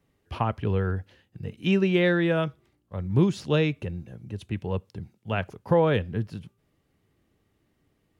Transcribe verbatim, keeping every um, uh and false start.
popular in the Ely area, on Moose Lake, and gets people up to Lac La Croix, and it's